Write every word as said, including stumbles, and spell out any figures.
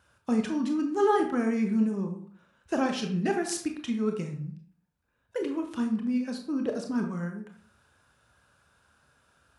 I told you in the library, you know, that I should never speak to you again, and you will find me as good as my word."